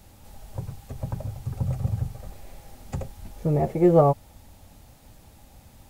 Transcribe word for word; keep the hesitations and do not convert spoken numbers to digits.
So nervige Sau.